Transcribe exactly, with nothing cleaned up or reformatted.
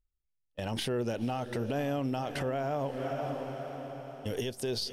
And I'm sure that knocked her down, knocked her out. You know, if this